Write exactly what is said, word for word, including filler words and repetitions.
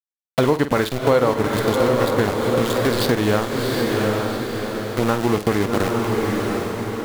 algo que parece un cuadrado pero que está sobre una esfera. Entonces ese sería un ángulo sólido para mí.